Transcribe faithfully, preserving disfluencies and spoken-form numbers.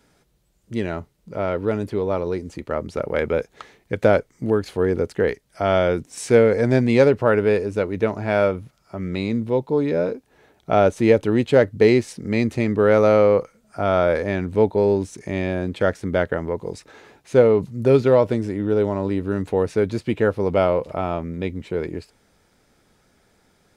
you know, uh, run into a lot of latency problems that way. But if that works for you, that's great. Uh, so, and then the other part of it is that we don't have a main vocal yet. Uh, so you have to retrack bass, maintain Borello, uh, and vocals, and track some background vocals. So those are all things that you really want to leave room for. So just be careful about um, making sure that you're